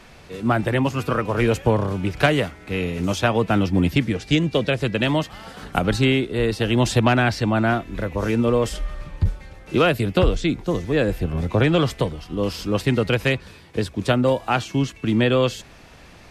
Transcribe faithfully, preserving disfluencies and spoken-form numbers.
Eh, mantenemos nuestros recorridos por Vizcaya, que no se agotan los municipios. ciento trece tenemos, a ver si eh, seguimos semana a semana recorriéndolos. Iba a decir todos, sí, todos, voy a decirlo, recorriéndolos todos, los, los ciento trece, escuchando a sus primeros